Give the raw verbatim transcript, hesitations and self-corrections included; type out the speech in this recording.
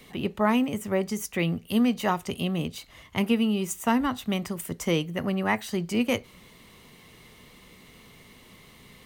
But your brain is registering image after image and giving you so much mental fatigue that when you actually do get